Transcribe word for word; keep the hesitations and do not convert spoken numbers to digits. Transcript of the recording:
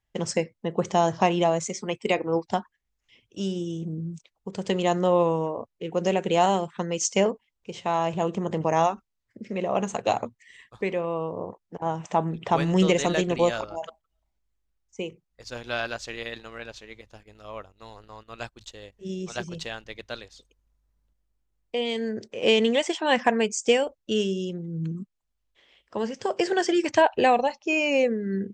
que no sé, me cuesta dejar ir a veces una historia que me gusta. Y mm, justo estoy mirando El cuento de la criada, Handmaid's Tale, que ya es la última temporada. Me la van a sacar. Pero nada, está, El está muy cuento de interesante la y no puedo dejar de criada. verla. Sí, Esa es la, la serie, el nombre de la serie que estás viendo ahora. No, no, no la escuché, y no la sí, sí. escuché antes. ¿Qué tal es? En, en inglés se llama The Handmaid's Tale y mm, ¿cómo es esto? Es una serie que está, la verdad es que mm,